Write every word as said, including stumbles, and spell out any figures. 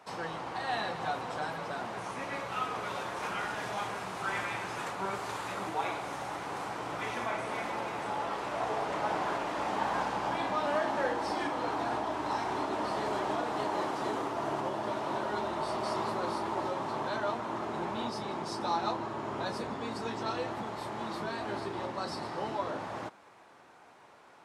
And down to Chinatown. Civic Omnibus is an artist walking from granite, Brooks, and white. Commissioned by Samuel. We want to earn there too. We've got a black meeting, so we want to get there too. We'll talk about early sixties West Road Camaro in the Miesian style. As it means they try to influence Mies van der Rohe and less is more.